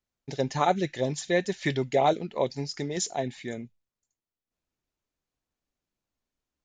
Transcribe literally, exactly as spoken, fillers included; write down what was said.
und rentable Grenzwerte für legal und ordnungsgemäß einführen.